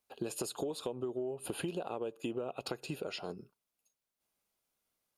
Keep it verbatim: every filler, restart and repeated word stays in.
lässt das Großraumbüro für viele Arbeitgeber attraktiv erscheinen.